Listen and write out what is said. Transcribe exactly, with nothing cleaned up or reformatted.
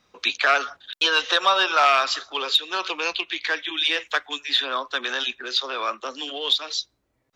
tropical. Y en el tema de la circulación de la tormenta tropical Juliet está condicionado también el ingreso de bandas nubosas